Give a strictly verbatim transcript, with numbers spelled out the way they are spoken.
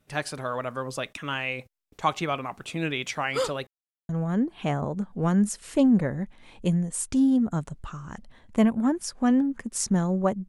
texted her or whatever, was like, can I talk to you about an opportunity, trying to like. And one held one's finger in the steam of the pot, then at once one could smell what